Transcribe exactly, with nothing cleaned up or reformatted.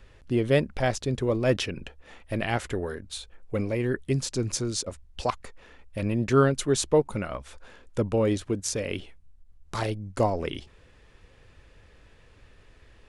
The event passed into a legend, and afterwards, when later instances of pluck and endurance were spoken of, the boys would say, "By golly."